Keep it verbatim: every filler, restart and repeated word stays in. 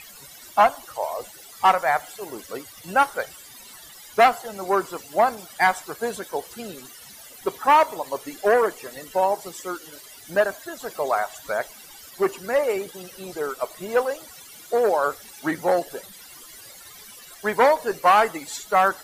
uncaused, out of absolutely nothing. Thus, in the words of one astrophysical team, the problem of the origin involves a certain metaphysical aspect which may be either appealing or revolting. Revolted by these stark